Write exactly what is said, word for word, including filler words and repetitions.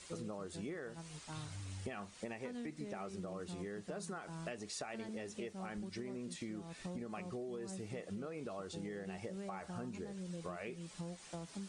thousand dollars a year, you know, and I hit fifty thousand dollars a year, that's not as exciting as if I'm dreaming to, you know, my goal is to hit a million dollars a year and I hit five hundred, right?